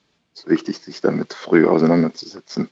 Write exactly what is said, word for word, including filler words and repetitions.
Es ist wichtig, sich damit früh auseinanderzusetzen.